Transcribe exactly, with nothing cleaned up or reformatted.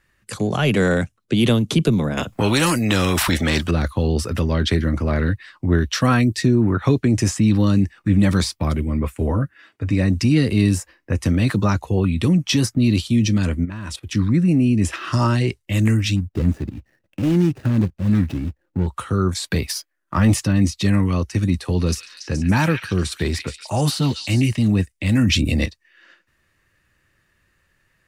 Collider, but you don't keep them around. Well, we don't know if we've made black holes at the Large Hadron Collider. We're trying to. We're hoping to see one. We've never spotted one before. But the idea is that to make a black hole, you don't just need a huge amount of mass. What you really need is high energy density. Any kind of energy will curve space. Einstein's general relativity told us that matter curves space, but also anything with energy in it.